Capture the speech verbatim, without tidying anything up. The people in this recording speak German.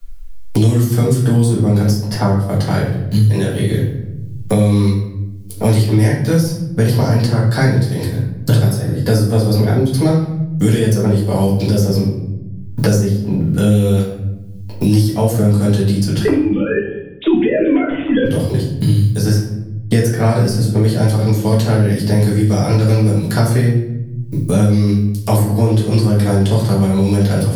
null Komma fünf Dose über den ganzen Tag verteilt, mhm. in der Regel. Ähm, und ich merke das, wenn ich mal einen Tag keine trinke. Ja. Tatsächlich. Das ist was, was mir anders macht. Würde jetzt aber nicht behaupten, dass, das, dass ich äh, nicht aufhören könnte, die zu trinken, weil zu gerne mag ich wieder doch nicht. Mhm. Es ist, jetzt gerade ist es für mich einfach ein Vorteil, ich denke, wie bei anderen mit dem Kaffee, ähm, aufgrund unserer kleinen Tochter, weil im Moment halt